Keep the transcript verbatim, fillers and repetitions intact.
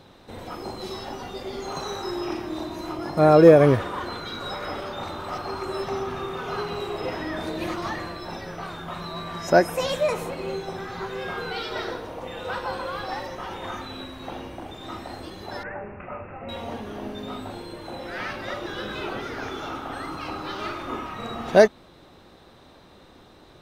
ஆ அப்படியே இறங்க. Chalk chalk